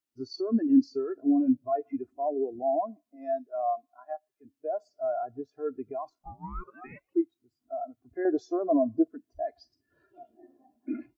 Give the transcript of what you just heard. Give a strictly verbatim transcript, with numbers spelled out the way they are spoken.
the sermon insert. I want to invite you to follow along, and um, I have to confess, uh, I just heard the gospel. I preached, uh, prepared a sermon on different texts.